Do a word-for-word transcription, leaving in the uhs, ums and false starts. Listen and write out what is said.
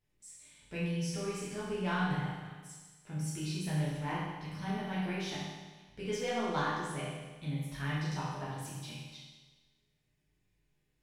bringing you stories that go beyond the headlines, from species under threat to climate migration, because we have a lot to say, and it's time to talk about a sea change.